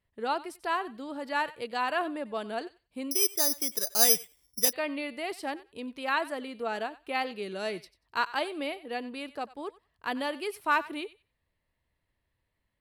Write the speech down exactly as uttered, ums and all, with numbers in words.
Rockstar दू हजार एगारह मे बनल हिन्दी चलचित्र अछि जकर निर्देशन इम्तियाज अली द्वारा कयल गेल अछि आ एहिमे रणबीर कपूर आ नरगिस फाखरी